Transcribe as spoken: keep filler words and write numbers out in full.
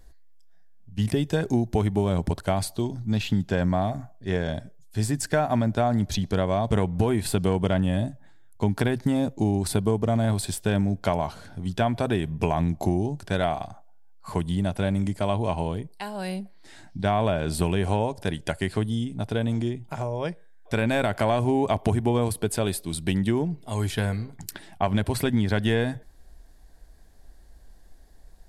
Vítejte u pohybového podcastu. Dnešní téma je fyzická a mentální příprava pro boj v sebeobraně, konkrétně u sebeobranného systému Kalach. Vítám tady Blanku, která chodí na tréninky Kalahu. Ahoj. Ahoj. Dále Zoliho, který taky chodí na tréninky. Ahoj. Trenéra Kalahu a pohybového specialistu Zbindu. Ahoj všem. A v neposlední řadě